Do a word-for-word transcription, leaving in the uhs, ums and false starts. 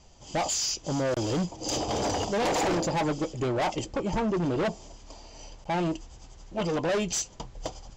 That's them all in. The next thing to have a do at is put your hand in the middle and wiggle the blades